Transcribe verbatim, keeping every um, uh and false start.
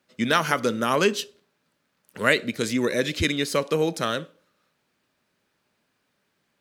You now have the knowledge, right? Because you were educating yourself the whole time.